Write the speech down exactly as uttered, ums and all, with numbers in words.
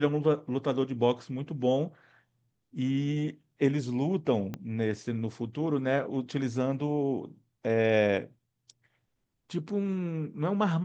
é um lutador de boxe muito bom e eles lutam nesse, no futuro, né, utilizando é, tipo um, não é uma